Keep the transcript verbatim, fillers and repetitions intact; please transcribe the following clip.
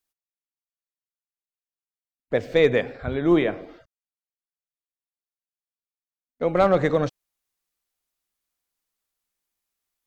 Per fede, alleluia. È un brano che conosciamo.